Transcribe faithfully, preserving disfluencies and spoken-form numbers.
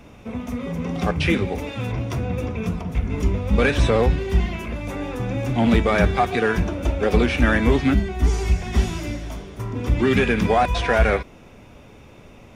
achievable. But if so, only by a popular revolutionary movement rooted in wide strata